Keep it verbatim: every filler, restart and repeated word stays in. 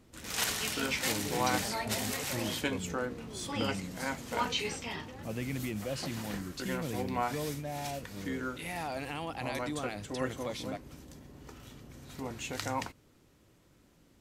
Glass, pinstripe, spec, halfback. Are they going to be investing more in your team? Are they going to be building that? Computer. Yeah, and I, and I do want to turn the question back. Go ahead and check out.